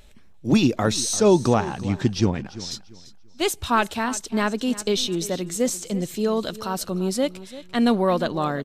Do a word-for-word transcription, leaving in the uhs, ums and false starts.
We are so glad you could join us. This podcast navigates issues that exist in the field of classical music and the world at large.